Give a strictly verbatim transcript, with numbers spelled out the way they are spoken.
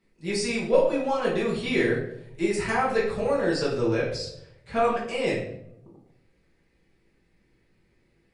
You see, what we want to do here is have the corners of the lips come in.